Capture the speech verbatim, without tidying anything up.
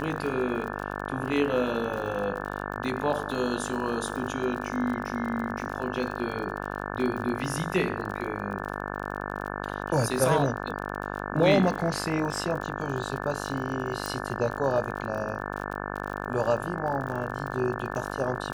pourrait te, t'ouvrir euh, des portes sur ce que tu, tu, tu, tu projettes de, de, de visiter. Donc, euh, ouais, c'est carrément. Ça. Moi, oui. On m'a conseillé aussi un petit peu, je sais pas si, si tu es d'accord avec la, leur avis, moi, on m'a dit de, de partir un petit